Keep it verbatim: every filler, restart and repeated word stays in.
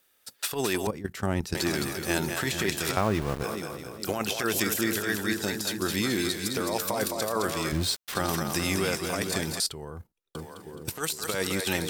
fully what you're trying to do and appreciate the value of it. I wanted to share with you three very recent reviews. They're all five-star reviews from the U S iTunes store. The first is by a user named